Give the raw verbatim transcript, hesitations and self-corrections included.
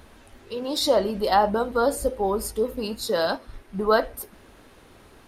Initially, the album was supposed to feature duets.